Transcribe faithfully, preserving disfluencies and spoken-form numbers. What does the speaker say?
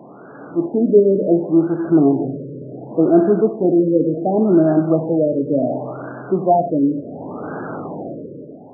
The two did as Jesus commanded. They entered the city where they found the man with the water jar. This is all things.